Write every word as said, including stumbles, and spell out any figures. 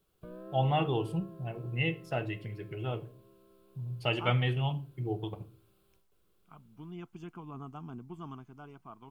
Onlar da olsun. Yani niye sadece ikimiz yapıyoruz abi? Sadece ben Abi, mezun oldum gibi okuldan. abi bunu yapacak olan adam hani bu zamana kadar yapardı.